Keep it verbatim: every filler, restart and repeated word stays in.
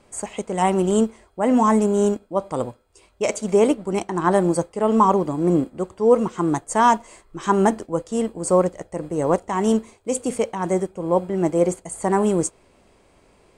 صحة العاملين والمعلمين والطلبة. يأتي ذلك بناء على المذكرة المعروضة من دكتور محمد سعد محمد وكيل وزارة التربية والتعليم لاستيفاء أعداد الطلاب بالمدارس الثانوي